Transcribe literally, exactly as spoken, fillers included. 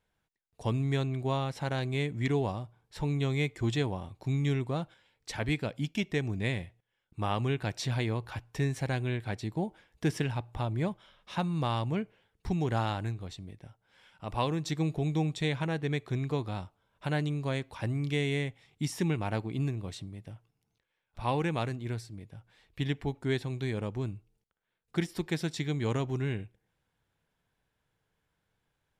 권면과 사랑의 위로와 성령의 교제와 긍휼과 자비가 있기 때문에 마음을 같이하여 같은 사랑을 가지고 뜻을 합하며 한 마음을 품으라는 것입니다. 아, 바울은 지금 공동체의 하나됨의 근거가 하나님과의 관계에 있음을 말하고 있는 것입니다. 바울의 말은 이렇습니다. 빌립보 교회 성도 여러분, 그리스도께서 지금 여러분을